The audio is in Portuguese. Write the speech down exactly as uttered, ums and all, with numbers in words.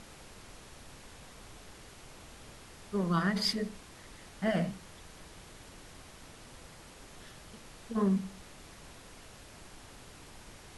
Tu acha? É. Hum.